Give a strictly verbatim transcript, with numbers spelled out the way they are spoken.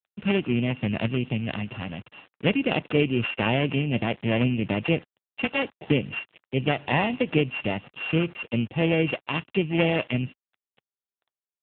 Put a greener from everything on Comic. Ready to upgrade your style game without blowing the budget? Check out Bins. They've got all the good stuff, shirts and pillows, activewear, and